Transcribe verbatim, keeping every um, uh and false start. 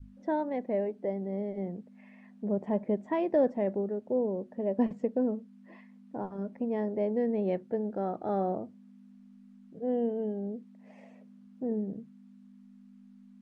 처음에 배울 때는 뭐 잘 그 차이도 잘 모르고 그래 가지고 어 그냥 내 눈에 예쁜 거 어. 음음. 음.